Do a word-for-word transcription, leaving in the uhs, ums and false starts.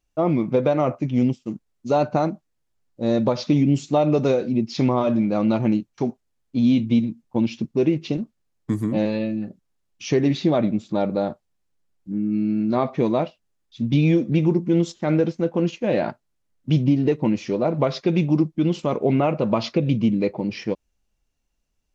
Tamam mı? Ve ben artık Yunus'um. Zaten e, başka Yunuslarla da iletişim halinde. Onlar hani çok iyi dil konuştukları için Hı hı. e, şöyle bir şey var Yunuslarda. Hmm, ne yapıyorlar? Şimdi bir, bir grup Yunus kendi arasında konuşuyor ya. Bir dilde konuşuyorlar. Başka bir grup Yunus var. Onlar da başka bir dilde konuşuyor.